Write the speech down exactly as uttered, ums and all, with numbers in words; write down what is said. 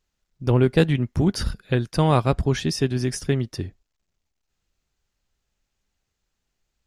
Dans le cas d'une poutre, elle tend à rapprocher ses deux extrémités.